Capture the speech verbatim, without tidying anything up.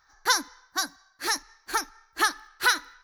哼哼哼哼哼哼。